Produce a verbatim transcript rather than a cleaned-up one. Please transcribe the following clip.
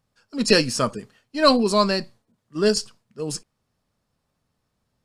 Let me tell you something. You know who was on that list? Those